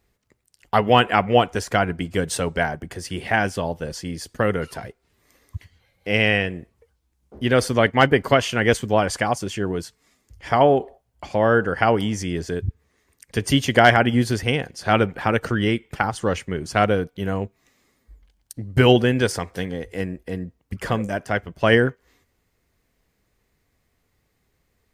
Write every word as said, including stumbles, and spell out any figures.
I want I want this guy to be good so bad because he has all this. He's prototype. And, you know, so like my big question, I guess, with a lot of scouts this year was how hard or how easy is it to teach a guy how to use his hands, how to how to create pass rush moves, how to, you know, build into something and and become that type of player.